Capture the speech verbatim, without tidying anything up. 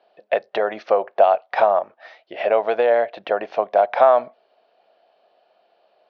at dirty folk dot com. You head over there to dirty folk dot com.